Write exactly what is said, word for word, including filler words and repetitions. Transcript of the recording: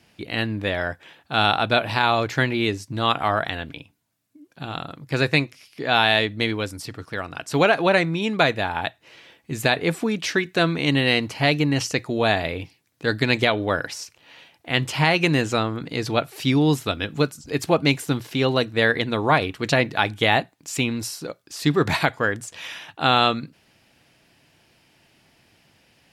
end there uh, about how Trinity is not our enemy. Because um, I think I maybe wasn't super clear on that. So what I, what I mean by that is that if we treat them in an antagonistic way, they're going to get worse. Antagonism is what fuels them. It, what's, it's what makes them feel like they're in the right, which I, I get seems super backwards. Um,